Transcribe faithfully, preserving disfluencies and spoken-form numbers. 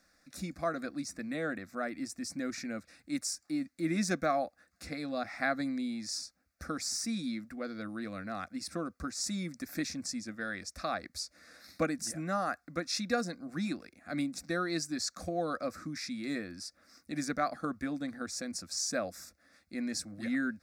key part of at least the narrative, right, is this notion of it's it, it is about Kayla having these perceived, whether they're real or not, these sort of perceived deficiencies of various types, but it's yeah. not, but she doesn't really. I mean, there is this core of who she is. It is about her building her sense of self in this weird